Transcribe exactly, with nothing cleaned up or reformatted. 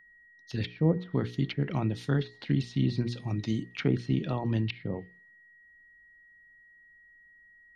The shorts were featured on the first three seasons on "The Tracey Ullman Show".